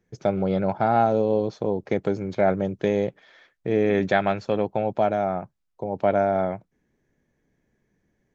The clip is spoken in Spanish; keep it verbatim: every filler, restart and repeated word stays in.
están muy enojados o que pues realmente eh, llaman solo como para, como para